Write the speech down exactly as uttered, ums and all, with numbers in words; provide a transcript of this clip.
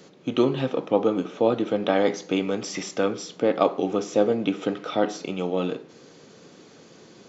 You don't have A problem with four different direct payments systems spread out over seven different cards in your wallet